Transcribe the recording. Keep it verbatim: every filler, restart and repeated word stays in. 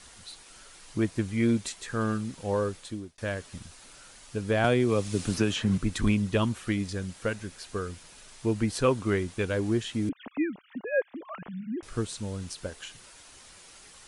with the view to turn or to attack him. The value of the position between Dumfries and Fredericksburg will be so great that I wish you personal inspection.